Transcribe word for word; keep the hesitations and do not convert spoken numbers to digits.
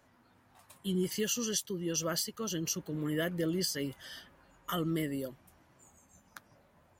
Inició sus estudios básicos en su comunidad de Licey al Medio.